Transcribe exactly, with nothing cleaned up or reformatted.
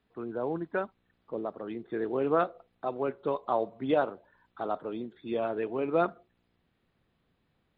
autoridad única, con la provincia de Huelva, ha vuelto a obviar a la provincia de Huelva